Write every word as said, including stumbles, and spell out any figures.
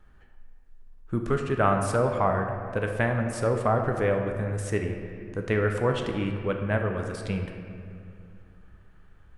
who pushed it on so hard that a famine so far prevailed within the city that they were forced to eat what never was esteemed.